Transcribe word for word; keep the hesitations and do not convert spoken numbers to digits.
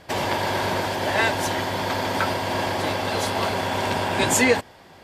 that. Take this one. You can see it.